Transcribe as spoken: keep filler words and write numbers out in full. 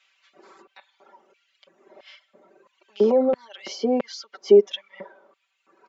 Гимн России с субтитрами